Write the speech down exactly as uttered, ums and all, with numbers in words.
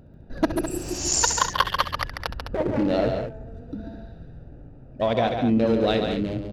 No. Oh, I got no light on me.